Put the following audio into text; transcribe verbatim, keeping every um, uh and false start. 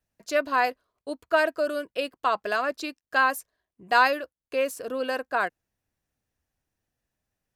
हांचे भायर उपकार करून एक पापलांवाची कास डायोउ केंस रोलर काड.